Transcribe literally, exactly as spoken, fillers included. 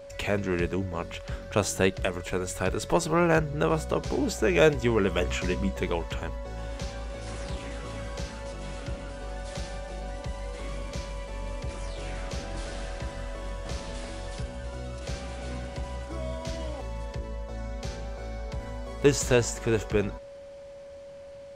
can't really do much. Just take every trade as tight as possible and never stop boosting, and you will eventually meet the gold time. This test could have been